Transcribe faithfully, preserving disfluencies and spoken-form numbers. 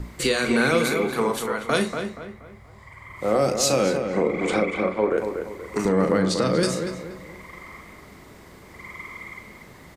If you have nails, it will come off straight away. Alright, so we'll have to hold it in the right way to start with.